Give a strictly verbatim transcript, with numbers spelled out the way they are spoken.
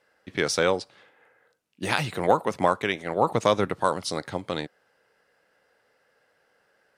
V P of sales. Yeah, you can work with marketing, you can work with other departments in the company.